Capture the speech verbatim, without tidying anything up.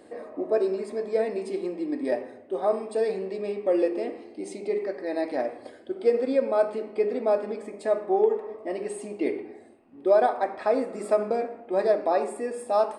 ऊपर इंग्लिश में दिया है, नीचे हिंदी में दिया है, तो हम चले हिंदी में ही पढ़ लेते हैं कि सीटेट का कहना क्या है। तो केंद्रीय माध्यमिक केंद्रीय माध्यमिक शिक्षा बोर्ड यानी कि सीटेट द्वारा अट्ठाईस दिसंबर दो हज़ार बाईस से सात